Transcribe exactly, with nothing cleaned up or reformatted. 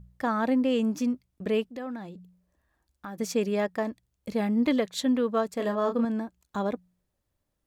കാറിൻറെ engine break down ആയി, അത് ശരിയാക്കാൻ രണ്ട് ലക്ഷം രൂപ ചെലവാകുമെന്ന് അവർ